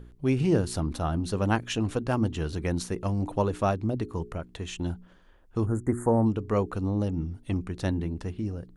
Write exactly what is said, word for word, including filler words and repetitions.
We hear sometimes of an action for damages against the unqualified medical practitioner who has deformed a broken limb in pretending to heal it.